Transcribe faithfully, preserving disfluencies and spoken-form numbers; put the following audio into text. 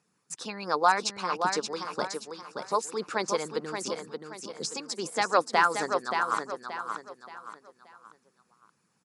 carrying a large carrying package, a large of, leaflets, package of leaflets, closely printed in Venusian. There seem to be several thousand in the lot.